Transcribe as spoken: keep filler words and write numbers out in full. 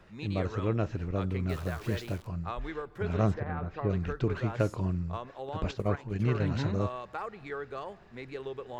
en Barcelona, celebrando una gran fiesta con una gran celebración litúrgica con la pastoral juvenil en la Sagrada.